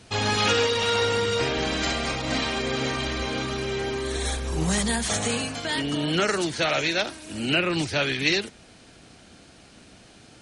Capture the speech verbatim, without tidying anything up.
No he renunciado a la vida, no he renunciado a vivir.